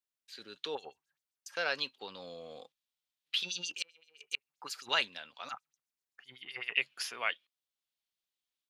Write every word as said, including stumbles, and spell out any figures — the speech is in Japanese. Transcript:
すると、さらにこの ピーエーエックスワイ になるのかな。ピーエーエックスワイ。